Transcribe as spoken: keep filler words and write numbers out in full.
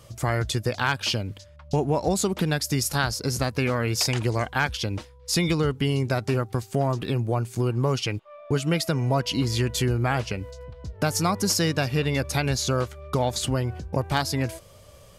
prior to the action. But what also connects these tasks is that they are a singular action, singular being that they are performed in one fluid motion, which makes them much easier to imagine. That's not to say that hitting a tennis serve, golf swing, or passing it